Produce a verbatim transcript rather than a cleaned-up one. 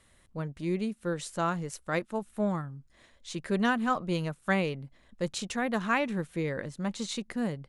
When Beauty first saw his frightful form, she could not help being afraid, but she tried to hide her fear as much as she could.